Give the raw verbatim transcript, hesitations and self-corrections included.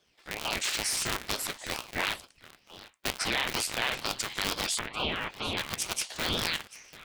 It's just so difficult, right? But to understand how to play this player, it's clear.